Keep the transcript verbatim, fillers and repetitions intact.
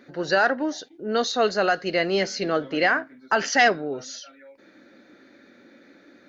Oposar-vos no sols a la tirania sinó al tirà, alceu-vos!